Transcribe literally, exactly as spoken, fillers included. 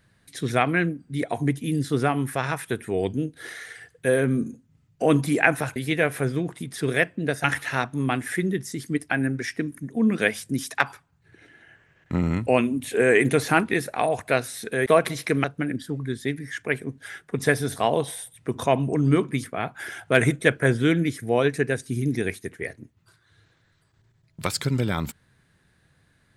zu sammeln, die auch mit ihnen zusammen verhaftet wurden, ähm, und die einfach jeder versucht, die zu retten, das Macht haben, man findet sich mit einem bestimmten Unrecht nicht ab. Mhm. Und äh, interessant ist auch, dass äh, deutlich gemacht man im Zuge des Seligsprecungsprozesses rausbekommen unmöglich war, weil Hitler persönlich wollte, dass die hingerichtet werden. Was können wir lernen?